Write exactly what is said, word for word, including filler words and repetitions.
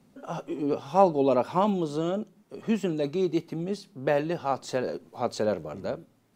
Xalq olaraq hamımızın hüznlə qeyd etdiyimiz bəlli hadisələr, hadisələr var da.